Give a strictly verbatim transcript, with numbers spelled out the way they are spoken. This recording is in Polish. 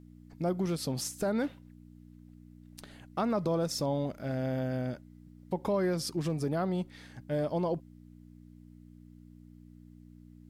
Na górze są sceny, a na dole są e, pokoje z urządzeniami. E, ono